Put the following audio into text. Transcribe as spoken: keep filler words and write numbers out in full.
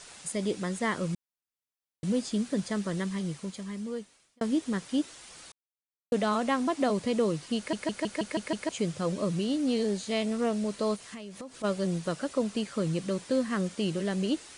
xe điện bán ra ở bảy mươi chín phần trăm vào năm hai nghìn không trăm hai mươi theo Hitmarket. Điều đó đang bắt đầu thay đổi khi các các các các các các các truyền thống ở Mỹ như General Motors hay Volkswagen và các công ty khởi nghiệp đầu tư hàng tỷ đô la Mỹ